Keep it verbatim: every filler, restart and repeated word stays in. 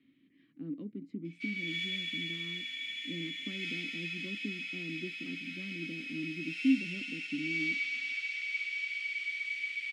um, open to receiving and hearing from God. And I pray that as you go through um, this life journey, that um, you receive the help that you need.